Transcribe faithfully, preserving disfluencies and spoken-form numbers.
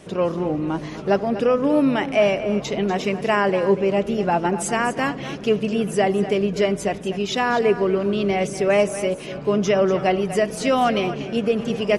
Control Room. La Control Room è un, una centrale operativa avanzata che utilizza l'intelligenza artificiale, colonnine S O S con geolocalizzazione, identificazione